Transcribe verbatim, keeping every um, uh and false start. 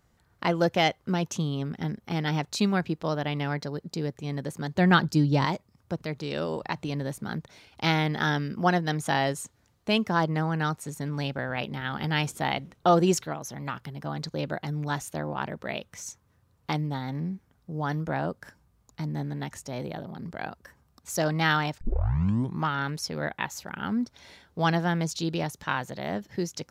I look at my team, and, and I have two more people that I know are due at the end of this month. They're not due yet, but they're due at the end of this month. And um, one of them says, thank God no one else is in labor right now. And I said, oh, these girls are not going to go into labor unless their water breaks. And then one broke, and then the next day the other one broke. So now I have moms who are S R O M D. One of them is G B S positive, who's de-